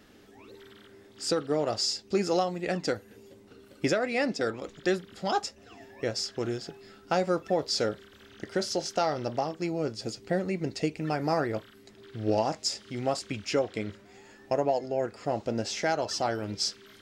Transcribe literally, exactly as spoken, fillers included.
Sir Grodas, please allow me to enter. He's already entered. What? There's, what? Yes, what is it? I have a report, sir. The crystal star in the Bogly Woods has apparently been taken by Mario. What? You must be joking. What about Lord Crump and the Shadow Sirens?